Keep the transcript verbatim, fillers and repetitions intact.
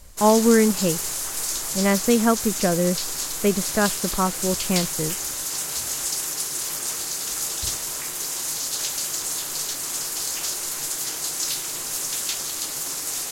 All were in haste, and as they helped each other, they discussed the possible chances.